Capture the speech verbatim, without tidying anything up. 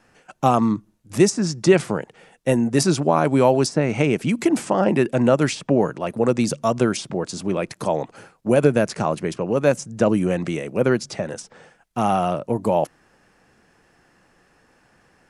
Um, this is different. And this is why we always say, hey, if you can find a, another sport, like one of these other sports, as we like to call them, whether that's college baseball, whether that's W N B A, whether it's tennis uh, or golf,